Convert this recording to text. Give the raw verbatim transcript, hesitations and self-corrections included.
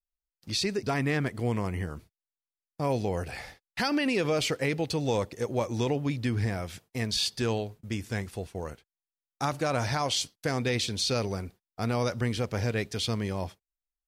You see the dynamic going on here. Oh, Lord. How many of us are able to look at what little we do have and still be thankful for it? I've got a house foundation settling. I know that brings up a headache to some of y'all.